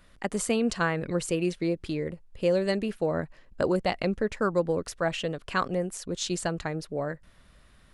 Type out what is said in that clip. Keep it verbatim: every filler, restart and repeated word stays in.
At the same time, Mercedes reappeared, paler than before, but with that imperturbable expression of countenance which she sometimes wore.